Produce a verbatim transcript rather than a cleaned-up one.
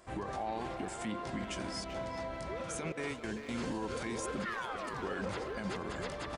where all your feet reaches. Someday your name will replace the word emperor.